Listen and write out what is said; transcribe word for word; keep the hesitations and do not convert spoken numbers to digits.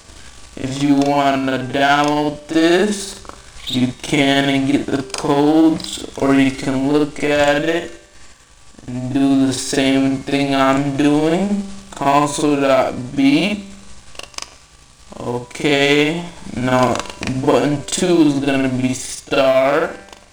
If you want to download this, you can and get the codes, or you can look at it and do the same thing I'm doing. Console.beep. Okay, now button two is gonna be start.